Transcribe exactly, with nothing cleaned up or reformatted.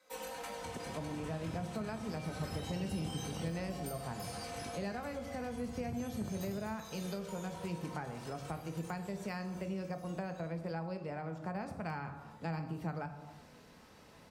Comunidad de Ikastolas y las asociaciones e instituciones locales. El Araba Euskaraz de este año se celebra en dos zonas principales. Los participantes se han tenido que apuntar a través de la web de Araba Euskaraz para garantizarla.